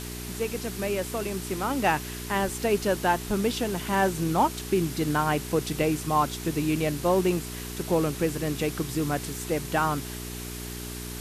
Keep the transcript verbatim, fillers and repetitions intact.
Executive Mayor Solly Msimanga has stated that permission has not been denied for today's march to the Union buildings to call on President Jacob Zuma to step down.